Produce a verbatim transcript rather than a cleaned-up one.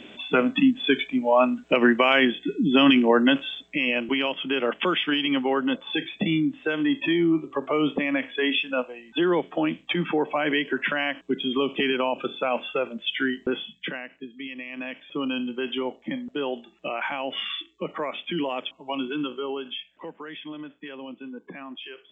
seventeen sixty-one, a revised zoning ordinance. And we also did our first reading of Ordinance sixteen seventy-two, the proposed annexation of a zero point two four five acre tract, which is located off of South seventh Street. This tract is being annexed so an individual can build a house across two lots. One is in the village corporation limits, the other one's in the township.